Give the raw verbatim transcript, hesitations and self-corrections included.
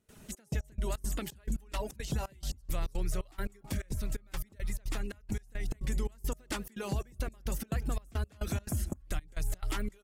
Ist das jetzt, du hast es beim Schreiben wohl auch nicht leicht. Warum so angepisst und immer wieder dieser Standardmist? Ich denke, du hast so verdammt viele Hobbys, dann mach doch vielleicht mal was anderes. Dein bester Angriff